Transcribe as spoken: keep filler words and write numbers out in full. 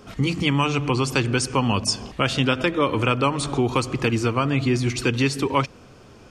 Nikt nie może pozostać bez pomocy. Właśnie dlatego w Radomsku hospitalizowanych jest już czterdzieści osiem